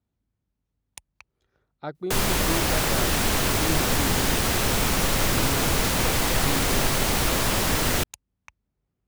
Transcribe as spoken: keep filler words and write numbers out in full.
Akping